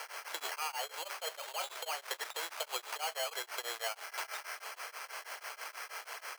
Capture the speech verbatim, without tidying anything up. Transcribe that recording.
pretty high. It looks like at one point the distance that was dug out is the, uh,